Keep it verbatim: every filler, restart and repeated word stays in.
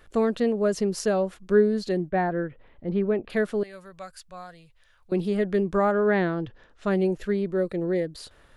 Thornton was himself bruised and battered, and he went carefully over Buck's body. When he had been brought around, finding three broken ribs.